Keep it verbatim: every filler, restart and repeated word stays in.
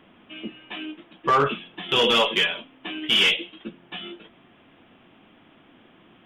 First Philadelphia, P A.